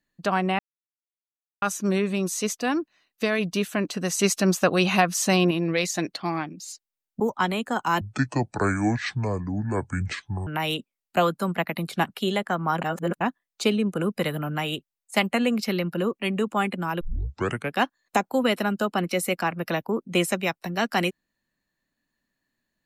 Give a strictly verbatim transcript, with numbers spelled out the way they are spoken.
dynamic, fast-moving system, very different to the systems that we have seen in recent times. అనేక ఆర్థిక ప్రయోజనాలు లభించనున్నాయి. ప్రభుత్వం ప్రకటించిన కీలక మార్గాల చెల్లింపులు పెరగనున్నాయి. సెంట్రలింక్ చెల్లింపులు రెండు పాయింట్ నాలుగు పెరగగా తక్కువ వేతనంతో పనిచేసే కార్మికులకు దేశవ్యాప్తంగా కనీస